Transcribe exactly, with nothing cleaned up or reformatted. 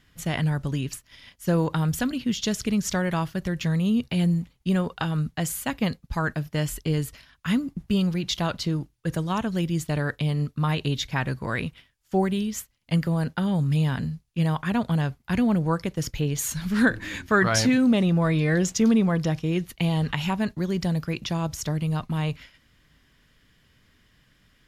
and our beliefs. So um, somebody who's just getting started off with their journey. And, you know, um, a second part of this is I'm being reached out to with a lot of ladies that are in my age category, forties, and going, oh man, you know, I don't want to, I don't want to work at this pace for, for right. too many more years, too many more decades. And I haven't really done a great job starting up my